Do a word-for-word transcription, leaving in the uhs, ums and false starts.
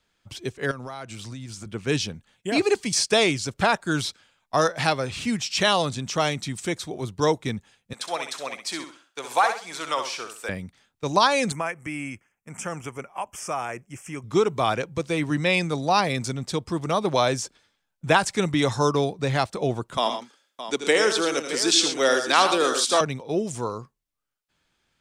if Aaron Rodgers leaves the division. Yes. Even if he stays, the Packers are have a huge challenge in trying to fix what was broken in twenty twenty-two. The Vikings are no sure thing. The Lions might be, in terms of an upside, you feel good about it, but they remain the Lions, and until proven otherwise, that's going to be a hurdle they have to overcome. Um, um, the, the Bears, Bears are in a position where now they're starting over.